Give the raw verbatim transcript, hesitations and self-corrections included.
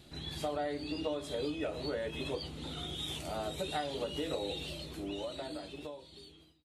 Sau đây chúng tôi sẽ hướng dẫn về kỹ thuật, à, thức ăn và chế độ của trang trại chúng tôi.